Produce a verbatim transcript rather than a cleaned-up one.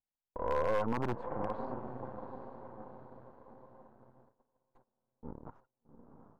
آه مودريتش في النص.